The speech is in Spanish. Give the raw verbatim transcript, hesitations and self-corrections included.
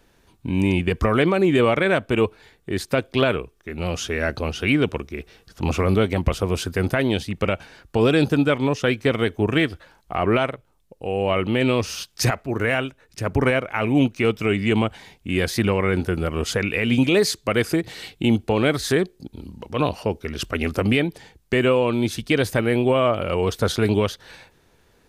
ni de problema ni de barrera, pero está claro que no se ha conseguido porque estamos hablando de que han pasado setenta años y para poder entendernos hay que recurrir a hablar o al menos chapurrear, chapurrear algún que otro idioma y así lograr entenderlos. El, el inglés parece imponerse, bueno, ojo, que el español también, pero ni siquiera esta lengua o estas lenguas